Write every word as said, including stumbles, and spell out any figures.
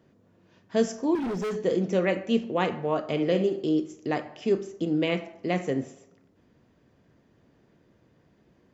her school uses the interactive whiteboard and learning aids like cubes in maths lessons